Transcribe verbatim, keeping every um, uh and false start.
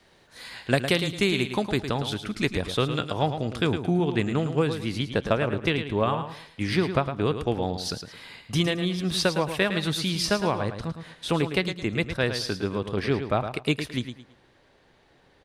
La qualité et les compétences de toutes les personnes rencontrées au cours des nombreuses visites à travers le territoire du Géoparc de Haute-Provence. Dynamisme, savoir-faire, mais aussi savoir-être sont les qualités maîtresses de votre géoparc, explique